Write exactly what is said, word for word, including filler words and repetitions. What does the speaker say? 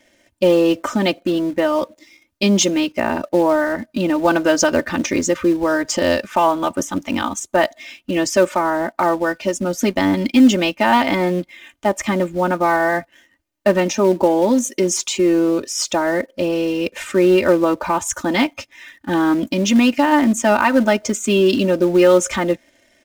a clinic being built in Jamaica or, you know, one of those other countries if we were to fall in love with something else. But, you know, so far our work has mostly been in Jamaica, and that's kind of one of our eventual goals is to start a free or low cost clinic um, in Jamaica. And so I would like to see, you know, the wheels kind of